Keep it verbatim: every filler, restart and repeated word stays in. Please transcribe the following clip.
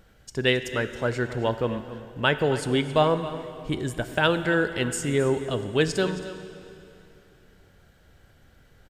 Today it's my pleasure to welcome Michael Zwiegbaum. He is the founder and C E O of Wisdom.